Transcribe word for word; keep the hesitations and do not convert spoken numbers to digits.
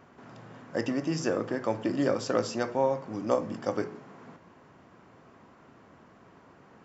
activities that occur completely outside of Singapore would not be covered